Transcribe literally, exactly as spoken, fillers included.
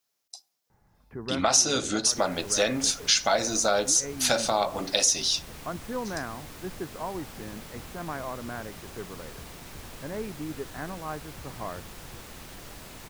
Die Masse würzt man mit Senf, Speisesalz, Pfeffer und Essig. Until now, this has always been a semi-automatic defibrillator, an A E D that analyzes the heart